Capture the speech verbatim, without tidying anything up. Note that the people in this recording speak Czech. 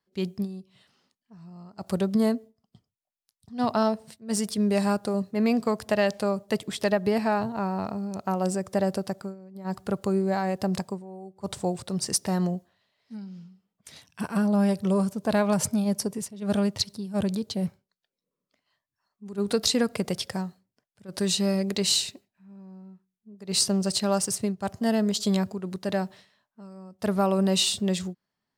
pět dní a, a podobně. No a mezi tím běhá to miminko, které to teď už teda běhá a, a leze, které to tak nějak propojuje a je tam takovou kotvou v tom systému. Hmm. A Álo, jak dlouho to teda vlastně je, co ty seš v roli třetího rodiče? Budou to tři roky teďka, protože když, když jsem začala se svým partnerem, ještě nějakou dobu teda trvalo, než, než